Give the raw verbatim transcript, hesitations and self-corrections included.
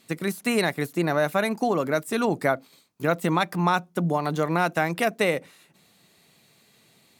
Cristina, Cristina vai a fare in culo, grazie Luca, grazie Mac Matt, buona giornata anche a te.